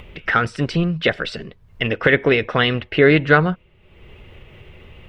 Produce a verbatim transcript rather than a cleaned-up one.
Constantine Jefferson in the critically acclaimed period drama?